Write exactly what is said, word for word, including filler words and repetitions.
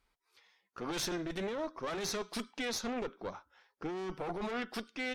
그것을 믿으며 그 안에서 굳게 서는 것과 그 복음을 굳게